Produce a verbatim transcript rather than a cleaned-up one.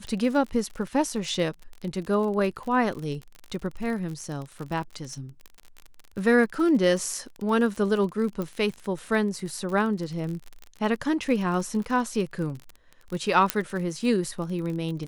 to give up his professorship and to go away quietly to prepare himself for baptism. Verecundus, one of the little group of faithful friends who surrounded him, had a country house in Cassiacum, which he offered for his use while he remained in